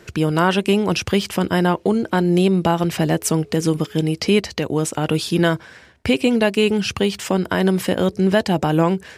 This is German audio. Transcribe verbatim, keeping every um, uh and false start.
Spionage ging und spricht von einer unannehmbaren Verletzung der Souveränität der U S A durch China. Peking dagegen spricht von einem verirrten Wetterballon,